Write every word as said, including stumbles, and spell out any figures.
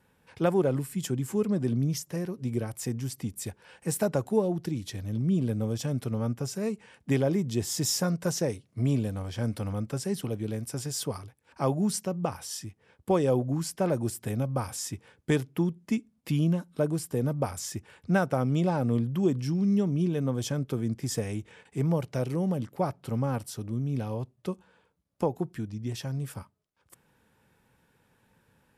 Lavora all'Ufficio Riforme del Ministero di Grazia e Giustizia. È stata coautrice nel millenovecentonovantasei della legge sessantasei millenovecentonovantasei sulla violenza sessuale. Augusta Bassi, poi Augusta Lagostena Bassi, per tutti Tina Lagostena Bassi, nata a Milano il due giugno millenovecentoventisei e morta a Roma il quattro marzo duemilaotto, poco più di dieci anni fa.